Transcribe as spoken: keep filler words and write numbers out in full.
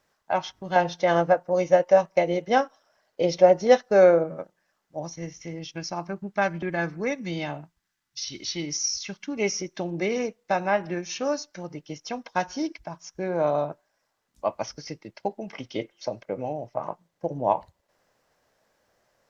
Alors, je pourrais acheter un vaporisateur qui allait bien. Et je dois dire que, bon, c'est, c'est, je me sens un peu coupable de l'avouer, mais euh, j'ai j'ai surtout laissé tomber pas mal de choses pour des questions pratiques parce que, euh, bah, parce que c'était trop compliqué, tout simplement, enfin, pour moi.